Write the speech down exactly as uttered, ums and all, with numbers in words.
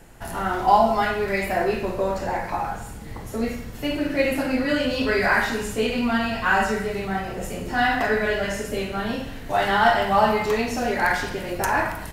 Um, all the money we raise that week will go to that cause. So we think we created something really neat where you're actually saving money as you're giving money at the same time. Everybody likes to save money. Why not? And while you're doing so, you're actually giving back.